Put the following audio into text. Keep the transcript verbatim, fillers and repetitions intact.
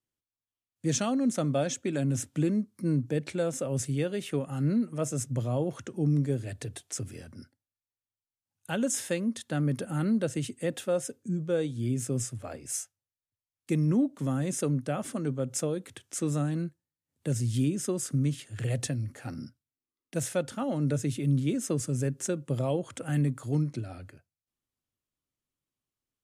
Wir schauen uns am Beispiel eines blinden Bettlers aus Jericho an, was es braucht, um gerettet zu werden. Alles fängt damit an, dass ich etwas über Jesus weiß. Genug weiß, um davon überzeugt zu sein, dass Jesus mich retten kann. Das Vertrauen, das ich in Jesus setze, braucht eine Grundlage.